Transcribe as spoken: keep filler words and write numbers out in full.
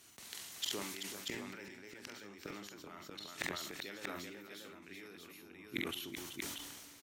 Su ambientación predilecta son zonas urbanas, en especial el ambiente sombrío de los suburbios.